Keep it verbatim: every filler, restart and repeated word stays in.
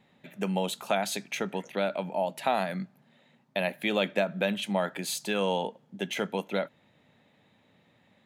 the most classic triple threat of all time. And I feel like that benchmark is still the triple threat.